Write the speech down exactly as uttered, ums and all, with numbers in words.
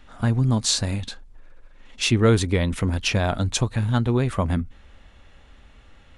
I will not say it." She rose again from her chair and took her hand away from him.